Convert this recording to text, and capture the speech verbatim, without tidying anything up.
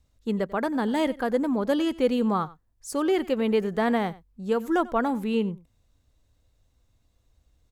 இந்த படம் நல்லா இருக்காதுன்னு முதல்லயே தெரியுமா? சொல்லிருக்க வேண்டியது தானே. எவ்ளோ பணம் வீண்.